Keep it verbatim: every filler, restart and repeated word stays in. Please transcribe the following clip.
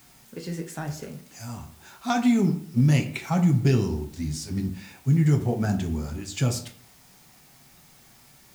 which is exciting. Yeah. How do you make, how do you build these? I mean, when you do a portmanteau word, it's just